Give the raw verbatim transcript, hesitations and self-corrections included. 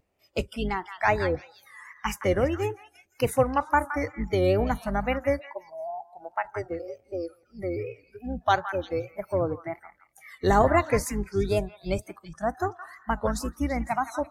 esquina, calle, asteroide, que forma parte de una zona verde como, como parte de, de, de un parque de, de juego de perros. La obra que se incluye en este contrato va a consistir en trabajo